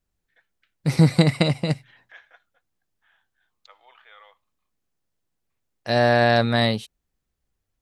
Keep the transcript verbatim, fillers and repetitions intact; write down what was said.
طب قول خيارات. آه ماشي.